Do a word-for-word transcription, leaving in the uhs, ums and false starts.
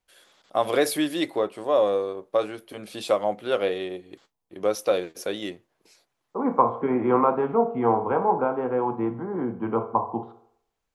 Un vrai suivi, quoi, tu vois, euh, pas juste une fiche à remplir et, et basta, et ça y est. Oui, parce qu'il y en a des gens qui ont vraiment galéré au début de leur parcours